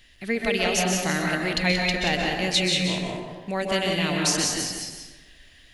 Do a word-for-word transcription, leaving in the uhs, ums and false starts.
Everybody else on the farm had retired to bed as usual, more than an hour since.